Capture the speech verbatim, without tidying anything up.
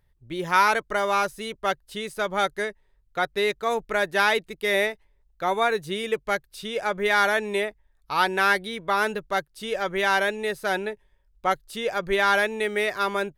बिहार प्रवासी पक्षीसभक कतेकहु प्रजातिकेँ कंवर झील पक्षी अभयारण्य आ नागी बान्ध पक्षी अभयारण्य सन पक्षी अभयारण्यमे आमन्त्रित कयल गेल अछि।